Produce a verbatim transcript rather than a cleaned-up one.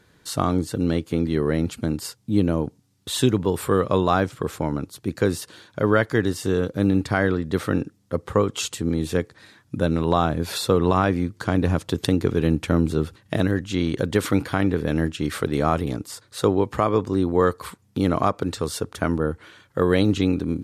songs and making the arrangements, you know, suitable for a live performance, because a record is a, an entirely different approach to music than a live. So live, you kind of have to think of it in terms of energy, a different kind of energy for the audience. So we'll probably work, you know, up until September, arranging the